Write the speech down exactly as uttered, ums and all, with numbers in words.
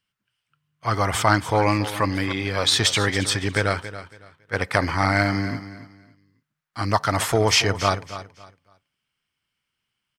I got a phone call from my uh, sister again, said, you better better come home. I'm not going to force you, but